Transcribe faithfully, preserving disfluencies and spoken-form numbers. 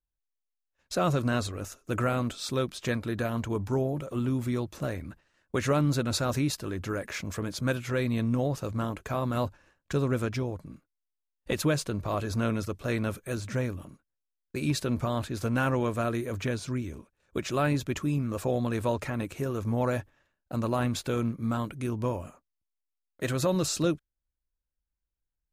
South of Nazareth, the ground slopes gently down to a broad alluvial plain, which runs in a southeasterly direction from its Mediterranean north of Mount Carmel to the River Jordan. Its western part is known as the plain of Esdraelon. The eastern part is the narrower valley of Jezreel, which lies between the formerly volcanic hill of Moreh and the limestone Mount Gilboa. It was on the slope